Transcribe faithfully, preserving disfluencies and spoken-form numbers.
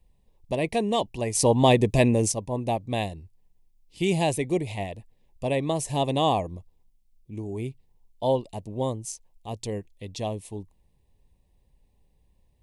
But I cannot place all my dependence upon that man. He has a good head, but I must have an arm." Louis, all at once, uttered a joyful